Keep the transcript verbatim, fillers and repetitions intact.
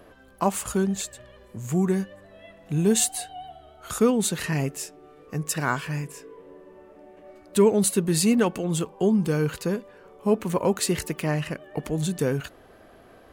afgunst, woede, lust, gulzigheid en traagheid. Door ons te bezinnen op onze ondeugden, hopen we ook zicht te krijgen op onze deugd.